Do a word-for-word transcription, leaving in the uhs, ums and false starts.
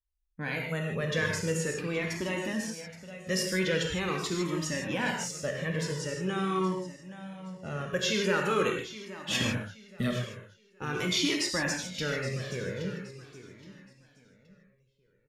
right? When when Jack Smith said, can we expedite this? This three-judge panel, two of them said yes, but Henderson said no. Uh, but she was outvoted. Sure. Yep. Um, and she expressed during the hearing